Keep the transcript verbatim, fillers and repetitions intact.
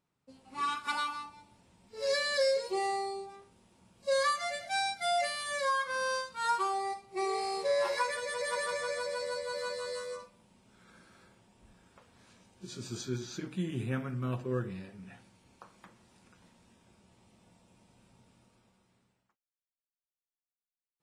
This is a Suzuki Hammond mouth organ.